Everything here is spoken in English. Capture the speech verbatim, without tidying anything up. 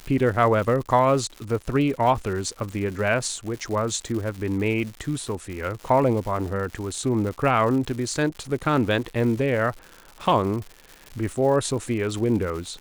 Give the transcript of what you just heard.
Peter, however, caused the three authors of the address, which was to have been made to Sophia, calling upon her to assume the crown, to be sent to the convent, and there hung before Sophia's windows.